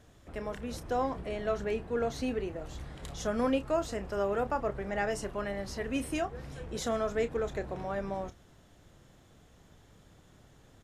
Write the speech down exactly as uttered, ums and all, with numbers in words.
que hemos visto en los vehículos híbridos. Son únicos en toda Europa, por primera vez se ponen en servicio y son unos vehículos que, como hemos